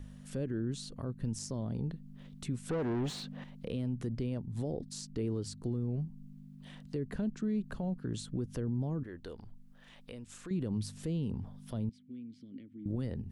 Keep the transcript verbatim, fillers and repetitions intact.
fetters are consigned to fetters and the damp vaults, dayless gloom. Their country conquers with their martyrdom, and freedom's fame finds wings on every wind.